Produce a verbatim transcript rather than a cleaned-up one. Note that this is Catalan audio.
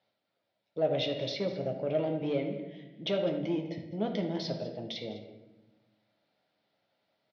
La vegetació que decora l'ambient, ja ho hem dit, no té massa pretensió.